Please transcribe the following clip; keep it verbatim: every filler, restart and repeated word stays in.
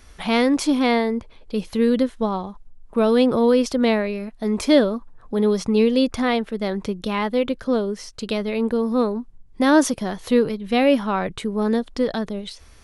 Hand to hand, they threw the ball, growing always the merrier, until, when it was nearly time for them to gather the clothes together and go home, Nausicaa threw it very hard to one of the others,